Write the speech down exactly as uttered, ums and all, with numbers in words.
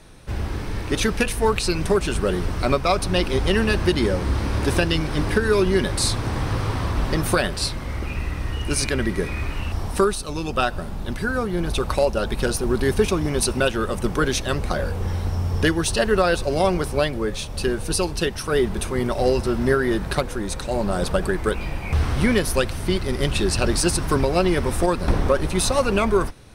Get your pitchforks and torches ready. I'm about to make an internet video defending Imperial units in France. This is going to be good. First, a little background. Imperial units are called that because they were the official units of measure of the British Empire. They were standardized along with language to facilitate trade between all of the myriad countries colonized by Great Britain. Units like feet and inches had existed for millennia before them, but if you saw the number of